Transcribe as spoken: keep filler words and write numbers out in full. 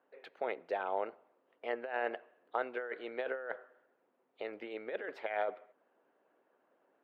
to point down, and then under emitter, in the emitter tab,